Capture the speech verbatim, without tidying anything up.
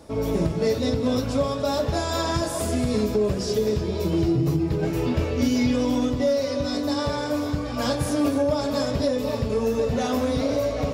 Ele encontrou babasi bosheri Iyonde mana Natsuwa na bemu dawe